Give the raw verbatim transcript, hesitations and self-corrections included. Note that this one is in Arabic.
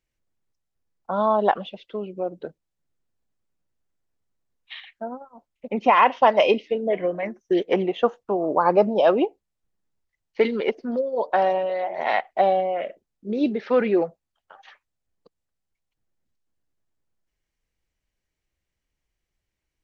اه لا، ما شفتوش برضه. اه، انتي عارفة انا ايه الفيلم الرومانسي اللي شفته وعجبني قوي؟ فيلم اسمه آه آه مي بيفور يو.